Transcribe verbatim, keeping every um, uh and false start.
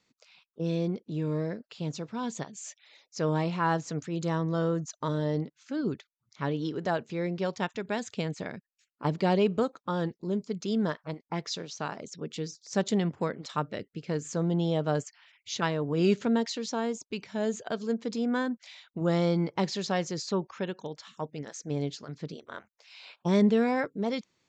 in your cancer process. So I have some free downloads on food, how to eat without fear and guilt after breast cancer. I've got a book on lymphedema and exercise, which is such an important topic because so many of us shy away from exercise because of lymphedema when exercise is so critical to helping us manage lymphedema. And there are meditations